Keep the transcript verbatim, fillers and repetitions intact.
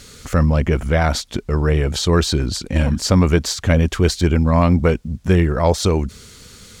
from like a vast array of sources, and yeah. some of it's kind of twisted and wrong, but they're also